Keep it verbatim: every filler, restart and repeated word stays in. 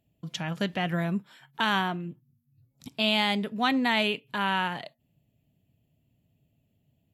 childhood bedroom. Um, and one night, uh,